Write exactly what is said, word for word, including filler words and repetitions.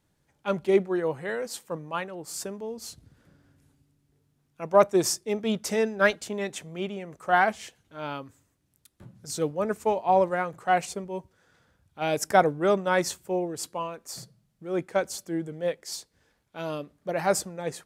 I'm Gabriel Harris from Meinl Cymbals. I brought this M B ten nineteen inch medium crash. Um, it's a wonderful all-around crash cymbal. Uh, it's got a real nice full response, really cuts through the mix, um, but it has some nice